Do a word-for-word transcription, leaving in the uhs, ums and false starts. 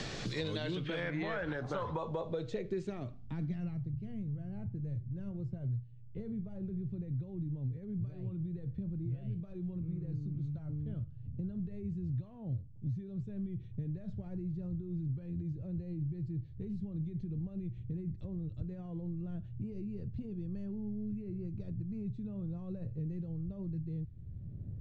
International oh, Player more than that. So, but but but check this out. I got out the game right after that. Now what's happening? Everybody looking for that Goldie moment. Everybody right. want to be that pimp of the year. Right. Everybody want to be that superstar pimp. And them days is gone. You see what I'm saying? Me, and that's why these young dudes is banging these underage bitches. They just want to get to the money, and they on the, they all on the line. Yeah, yeah, pimping, man. Ooh, yeah, yeah, got the bitch, you know, and all that. And they don't know that they're